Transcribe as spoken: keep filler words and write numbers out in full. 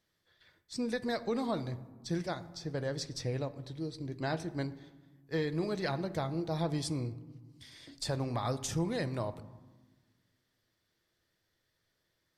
sådan lidt mere underholdende tilgang til, hvad det er, vi skal tale om. Og det lyder sådan lidt mærkeligt, men øh, nogle af de andre gange, der har vi sådan taget nogle meget tunge emner op.